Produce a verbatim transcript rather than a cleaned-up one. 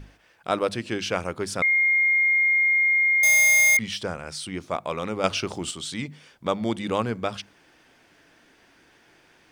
البته که شهرک‌های صنعتی بیشتر از سوی فعالان بخش خصوصی و مدیران بخش